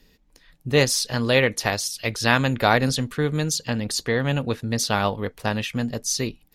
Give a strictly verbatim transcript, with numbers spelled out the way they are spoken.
This and later tests examined guidance improvements and experimented with missile replenishment at sea.